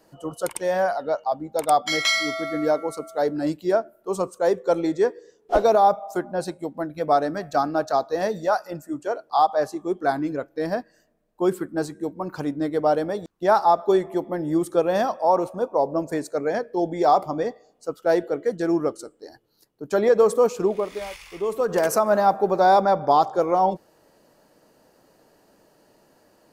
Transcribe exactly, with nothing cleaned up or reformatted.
जुड़ सकते हैं। अगर अभी तक आपने क्यूफिट इंडिया को सब्सक्राइब नहीं किया तो सब्सक्राइब कर लीजिए, अगर आप फिटनेस इक्विपमेंट के बारे में जानना चाहते हैं या इन फ्यूचर आप ऐसी कोई प्लानिंग रखते हैं कोई फिटनेस इक्विपमेंट खरीदने के बारे में, या आप कोई इक्विपमेंट यूज कर रहे हैं और उसमें प्रॉब्लम फेस कर रहे हैं, तो भी आप हमें सब्सक्राइब करके जरूर रख सकते हैं। तो चलिए दोस्तों शुरू करते हैं। तो दोस्तों जैसा मैंने आपको बताया, मैं बात कर रहा हूँ